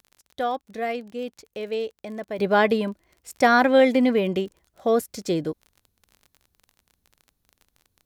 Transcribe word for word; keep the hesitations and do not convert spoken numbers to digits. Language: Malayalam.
സ്റ്റോപ്പ് ഡ്രൈവ് ഗേറ്റ് എവേ എന്ന പരിപാടിയും സ്റ്റാർ വേൾഡിനു വേണ്ടി ഹോസ്റ്റ് ചെയ്തു.